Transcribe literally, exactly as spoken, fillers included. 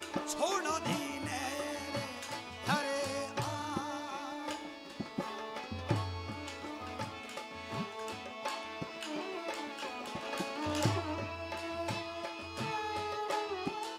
छोड़ दीने हरे आ